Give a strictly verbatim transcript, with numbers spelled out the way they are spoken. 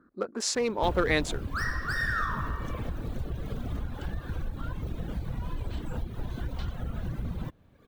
Let the same author answer.